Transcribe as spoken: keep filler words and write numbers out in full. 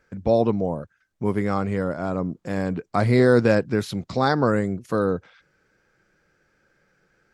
Baltimore. Moving on here, Adam, and I hear that there's some clamoring for